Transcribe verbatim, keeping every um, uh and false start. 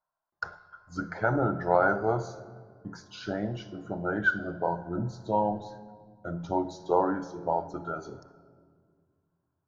The camel drivers exchanged information about windstorms and told stories about the desert.